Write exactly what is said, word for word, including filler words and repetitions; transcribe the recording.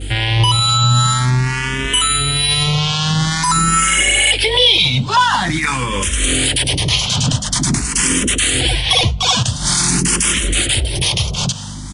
It's me, Mario!